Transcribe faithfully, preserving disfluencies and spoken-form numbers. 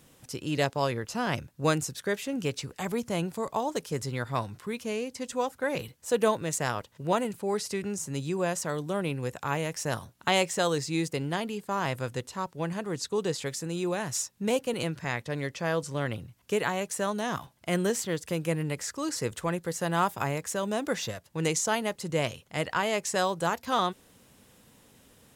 to eat up all your time. One subscription gets you everything for all the kids in your home, pre-K to twelfth grade. So don't miss out. One in four students in the U S are learning with I X L. I X L is used in ninety-five of the top one hundred school districts in the U S. Make an impact on your child's learning. Get I X L now. And listeners can get an exclusive twenty percent off I X L membership when they sign up today at I X L dot com.